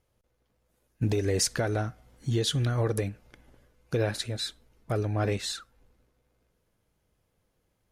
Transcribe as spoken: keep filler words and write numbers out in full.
de la escala y es una orden. Gracias, Palomares.